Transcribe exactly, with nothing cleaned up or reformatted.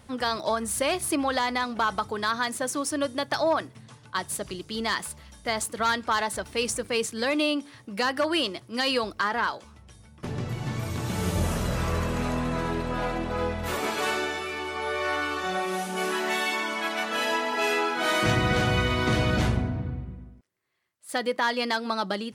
Hanggang eleven simula nang babakunahan sa susunod na taon. At sa Pilipinas, test run para sa face-to-face learning gagawin ngayong araw. Sa detalye ng mga balita,